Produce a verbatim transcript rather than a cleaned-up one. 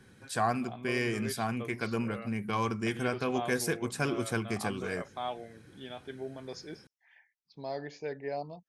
चांद पे Andere Berichten, इंसान के dass es कदम äh, रखने का, और bei देख रहा था वो कैसे Liebespaar so uछल eine, uछल eine के चल andere रहे थे। Erfahrung, je nachdem, wo man das ist. Das mag ich sehr gerne.